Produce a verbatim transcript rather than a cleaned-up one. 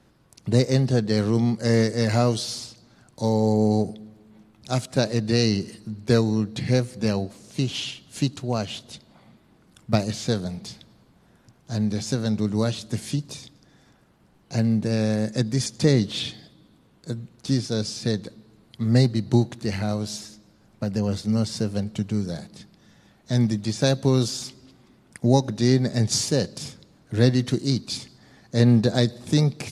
they entered a room, a, a house, or after a day, they would have their fish, feet washed by a servant. And the servant would wash the feet. And uh, at this stage, uh, Jesus said, maybe book the house, but there was no servant to do that. And the disciples walked in and sat, ready to eat. And I think